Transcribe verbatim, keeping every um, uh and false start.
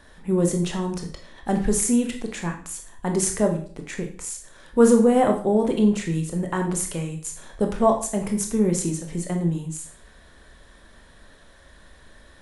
who was enchanted, and perceived the traps, and discovered the tricks, was aware of all the intrigues and the ambuscades, the plots and conspiracies of his enemies.